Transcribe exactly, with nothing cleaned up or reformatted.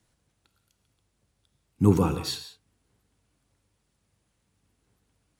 Novalis.